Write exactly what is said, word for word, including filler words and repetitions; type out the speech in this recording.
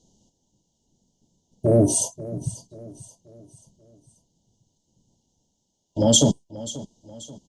Uf, uf, uf, uf, uf. Hermoso, hermoso, hermoso.